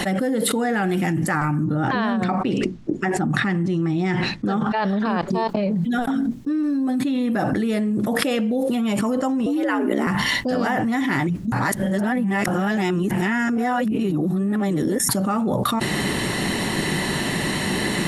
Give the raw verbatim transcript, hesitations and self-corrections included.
แต่เพื่อจะช่วยเราในการจำหรือเรื่องท็อปิกมันสำคัญจริงไหมอ่ะเนาะกันค่ะใช่เนาะอืมบางทีแบบเรียนโอเคบุ๊กยังไงเขาก็ต้องมีให้เราอยู่แล้วแต่ว่าเนื้อหาในภาษาจะต้องยังไงก็อะไรมีงานไม่เอาอยู่ทำไมหรือเฉพาะหัวข้อ